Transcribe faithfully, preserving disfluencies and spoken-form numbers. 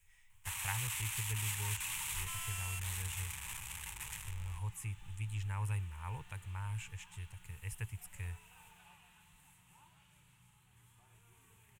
tak práve pri tebe, Ľuboš, je také zaujímavé, že hoci vidíš naozaj málo, tak máš ešte také estetické